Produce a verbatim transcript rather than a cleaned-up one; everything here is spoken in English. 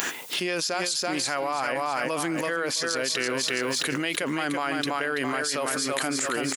He has asked me how I, loving Paris as I do, could make up my mind to bury myself in the country,